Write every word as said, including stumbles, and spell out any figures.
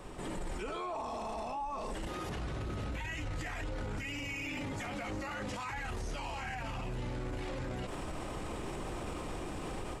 Ancient fiends of the fertile soil!